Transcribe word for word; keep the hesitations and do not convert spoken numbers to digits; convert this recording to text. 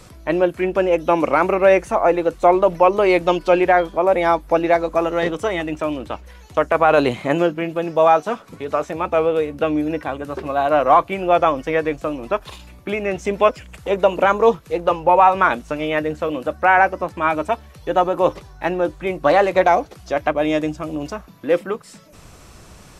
animal print पनि एकदम राम्रो रहेको छ अहिलेको चल्दो बल्दो एकदम चलिरहेको कलर यहाँ पलिरहेको कलर रहेको छ यहाँदेखि सक्नुहुन्छ चट्टा पाराले एनिमल प्रिन्ट पनि बवाल छ यो दसैँमा तपाईको एकदम युनिक खालको चस्मा लगाएर रक इन गर्दा हुन्छ यहाँदेखि सक्नुहुन्छ क्लिन एन्ड सिम्पल एकदम राम्रो एकदम बवालमा हामीसँग यहाँदेखि सक्नुहुन्छ प्राडाको चस्मा आएको छ यो तपाईको एनिमल प्रिन्ट भइहाल्यो केटा हो चट्टा पारा यहाँदेखि सक्नुहुन्छ लेफ्ट लुक्स